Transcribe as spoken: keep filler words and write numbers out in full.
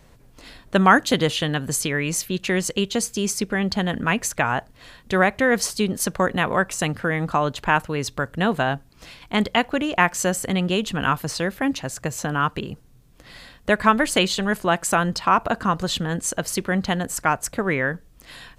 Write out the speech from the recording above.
The March edition of the series features H S D Superintendent Mike Scott, Director of Student Support Networks and Career and College Pathways Brooke Nova, and Equity, Access, and Engagement Officer Francesca Sanapi. Their conversation reflects on top accomplishments of Superintendent Scott's career,